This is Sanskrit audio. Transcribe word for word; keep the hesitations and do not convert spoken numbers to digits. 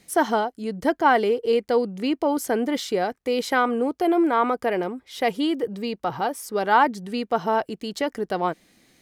सः युद्धकाले एतौ द्वीपौ सन्दृश्य तेषां नूतनं नामकरणं शहीद द्वीपः, स्वराज द्वीपः इति च कृतवान्।